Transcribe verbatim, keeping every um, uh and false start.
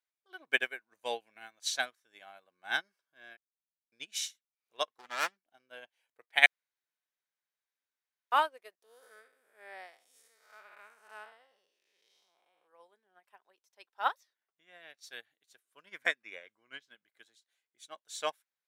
A little bit of it revolving around the south of the Isle of Man. Uh, niche, a lot going on, and the uh, prepare. Oh, the good rolling, and I can't wait to take part. Yeah, it's a it's a funny event, the egg one, isn't it? Because it's it's not the soft